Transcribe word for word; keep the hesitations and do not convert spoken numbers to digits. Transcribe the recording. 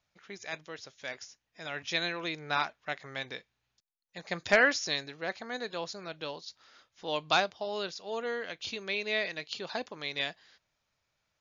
increased adverse effects and are generally not recommended. In comparison, the recommended dosing in adults for bipolar disorder, acute mania, and acute hypomania